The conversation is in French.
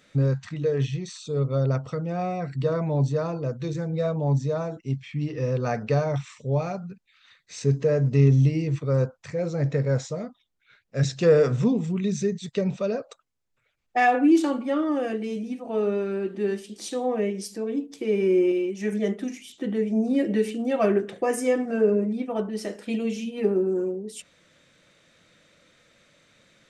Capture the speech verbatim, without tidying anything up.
Une trilogie sur euh, la Première Guerre mondiale, la Deuxième Guerre mondiale et puis euh, la guerre froide. C'était des livres euh, très intéressants. Est-ce que vous, vous lisez du Ken Follett? Ah oui, j'aime bien euh, les livres euh, de fiction euh, historique et je viens tout juste de, finir de finir le troisième euh, livre de sa trilogie. euh, sur-